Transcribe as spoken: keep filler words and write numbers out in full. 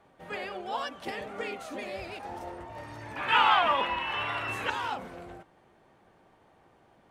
Everyone can reach me. No! Stop!